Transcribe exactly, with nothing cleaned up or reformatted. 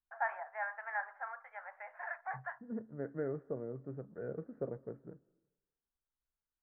sabía, realmente me lo han dicho mucho y ya me sé esa respuesta. Me, me gustó, me gustó esa, me gustó esa respuesta.